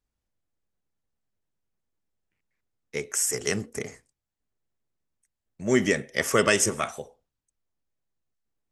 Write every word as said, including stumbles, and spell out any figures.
Excelente. Muy bien, eh, fue Países Bajos.